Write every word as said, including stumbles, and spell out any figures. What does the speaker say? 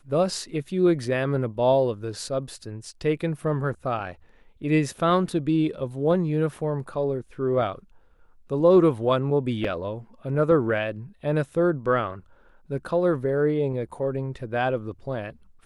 Thus, if you examine a ball of this substance taken from her thigh, it is found to be of one uniform color throughout. The load of one will be yellow, another red, and a third brown, the color varying according to that of the plant.